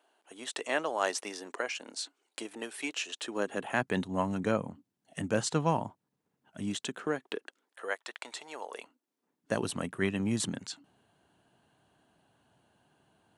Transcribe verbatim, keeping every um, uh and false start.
I used to analyze these impressions, give new features to what had happened long ago, and best of all, I used to correct it, correct it continually. That was my great amusement.